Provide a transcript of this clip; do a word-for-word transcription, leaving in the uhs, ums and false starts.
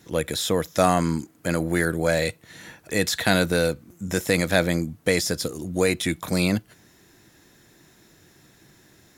like a sore thumb in a weird way. It's kind of the the thing of having bass that's way too clean.